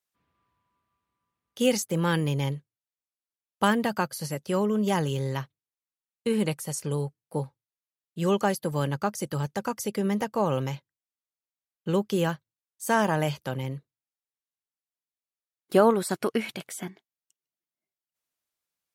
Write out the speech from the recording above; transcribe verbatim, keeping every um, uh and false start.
Kirsti Manninen. Panda-kaksoset joulun jäljillä. Yhdeksäs luukku. Julkaistu vuonna kaksituhattakaksikymmentäkolme. Lukija Saara Lehtonen. Joulusatu yhdeksän.